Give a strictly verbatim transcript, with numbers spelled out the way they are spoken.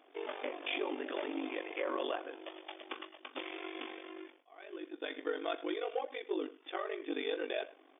and Jill Nicolini at Air eleven. All right, Lisa, thank you very much. Well, you know, more people are turning to the internet